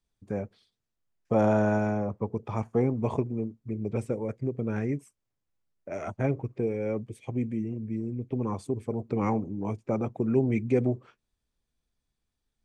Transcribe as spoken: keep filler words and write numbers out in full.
بتاع. ف... فكنت حرفيا بخرج من من المدرسه وقت ما انا عايز. احيانا كنت بصحابي بي- بينطوا من على السور فنط معاهم الوقت بتاع ده كلهم يتجابوا.